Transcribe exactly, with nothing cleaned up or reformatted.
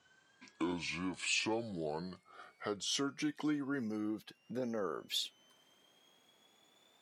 As if someone had surgically removed the nerves.